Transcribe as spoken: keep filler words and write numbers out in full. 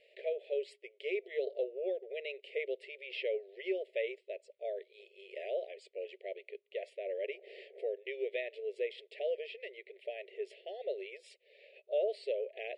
co-hosts the Gabriel Award-winning cable T V show Real Faith, that's R E E L, I suppose you probably could guess that already, for New Evangelization Television, and you can find his homilies also at